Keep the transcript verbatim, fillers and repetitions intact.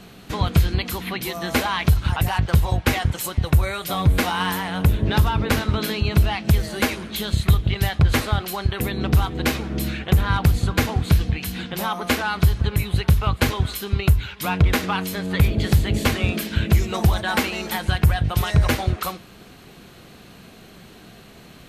Thoughts, a nickel for your desire. I got the vocab to put the world on fire. Now I remember laying back as a youth, just looking at the sun, wondering about the truth and how it's supposed to be, and how at times that the music felt close to me. Rocking spots since the age of sixteen. You know what I mean? As I grab the microphone, come